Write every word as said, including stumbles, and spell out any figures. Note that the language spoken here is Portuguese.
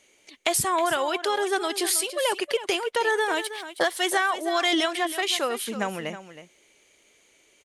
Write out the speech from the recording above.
Essa hora, oito horas da noite. Eu, sim, mulher, o que que tem oito horas da noite? Ela fez, ah, o orelhão já fechou. Eu fiz, não, mulher.